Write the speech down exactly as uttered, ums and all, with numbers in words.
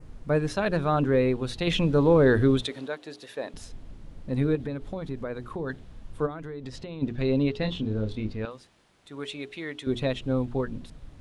By the side of Andre was stationed the lawyer who was to conduct his defense, and who had been appointed by the court, for Andre disdained to pay any attention to those details, to which he appeared to attach no importance.